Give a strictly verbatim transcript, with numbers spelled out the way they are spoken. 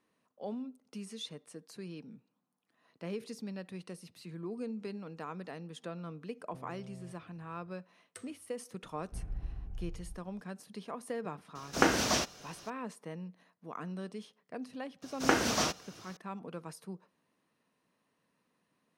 um diese Schätze zu heben. Da hilft es mir natürlich, dass ich Psychologin bin und damit einen besonderen Blick auf all diese Sachen habe. Nichtsdestotrotz geht es darum, kannst du dich auch selber fragen. Was war es denn, wo andere dich ganz vielleicht besonders gefragt haben oder was du